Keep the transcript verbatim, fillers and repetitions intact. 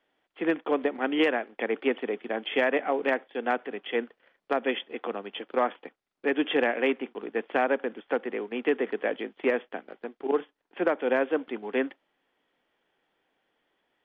ținând cont de maniera în care piețele financiare au reacționat recent la vești economice proaste. Reducerea ratingului de țară pentru Statele Unite de către agenția Standard and Poor's se datorează în primul rând